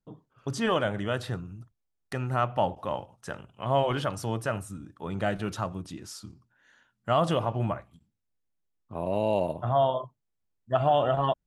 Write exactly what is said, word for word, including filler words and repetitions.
我记得我两个礼拜前跟他报告这样，然后我就想说这样子我应该就差不多结束，然后结果他不满意，然哦，后然后然后